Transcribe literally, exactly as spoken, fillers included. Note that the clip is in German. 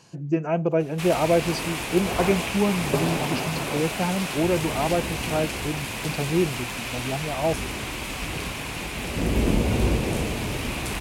Den einen Bereich, entweder arbeitest du in Agenturen, die bestimmte Projekte haben, oder du arbeitest halt in Unternehmen wirklich, weil die haben ja auch